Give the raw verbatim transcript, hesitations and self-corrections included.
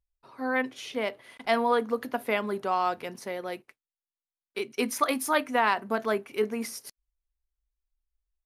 Current shit, and we'll, like, look at the family dog and say, like, it it's it's like that, but, like, at least